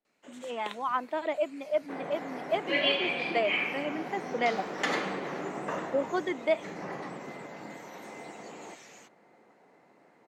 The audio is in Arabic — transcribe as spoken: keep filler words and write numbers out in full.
يعني هو عنترة ابن ابن ابن ابن ابن سداد، فهي من السلالة. وخد الضحك.